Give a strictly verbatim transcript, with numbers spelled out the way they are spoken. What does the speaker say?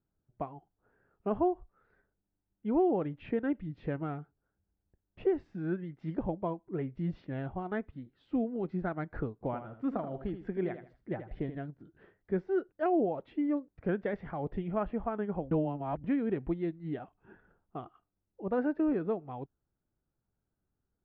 包。然后你问我你缺那笔钱吗？确实，你几个红包累积起来的话，那笔数目其实还蛮可观的，至少我可以吃个两两天这样子。可是要我去用，可能讲起好听的话去换那个红包嘛，我就有点不愿意啊啊！我当时就会有这种矛盾。